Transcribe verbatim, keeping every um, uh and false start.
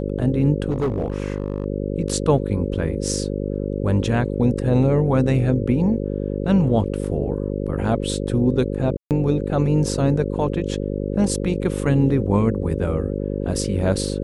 and into the wash, its docking place, when Jack will tell her where they have been and what for. Perhaps, too, the captain will come inside the cottage and speak a friendly word with her, as he has